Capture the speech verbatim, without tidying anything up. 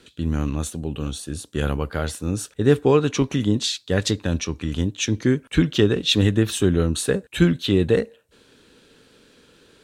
Bilmiyorum nasıl buldunuz siz. Bir ara bakarsınız. Hedef bu arada çok ilginç. Gerçekten çok ilginç. Çünkü Türkiye'de, şimdi hedef söylüyorum size. Türkiye'de